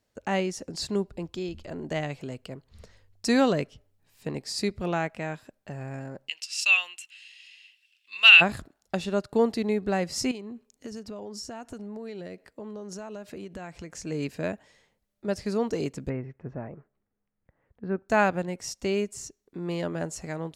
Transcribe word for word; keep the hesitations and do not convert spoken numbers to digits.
ijs en snoep en cake en dergelijke. Tuurlijk, vind ik super lekker, uh, interessant. Maar als je dat continu blijft zien, is het wel ontzettend moeilijk om dan zelf in je dagelijks leven met gezond eten bezig te zijn. Dus ook daar ben ik steeds meer mensen gaan